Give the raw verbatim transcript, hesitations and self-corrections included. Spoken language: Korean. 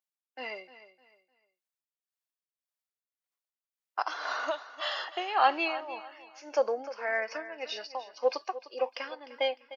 네. 에 아니에요. 진짜 너무 잘 설명해 주셔서 저도 딱 이렇게 하는데